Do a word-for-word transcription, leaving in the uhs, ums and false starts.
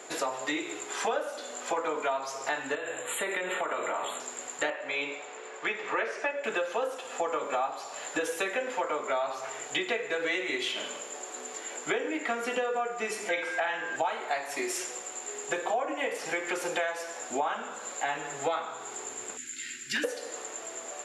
of the first photographs and the second photographs. That means with respect to the first photographs, the second photographs detect the variation. When we consider about this x and y axis, the coordinates represent as one and one. Just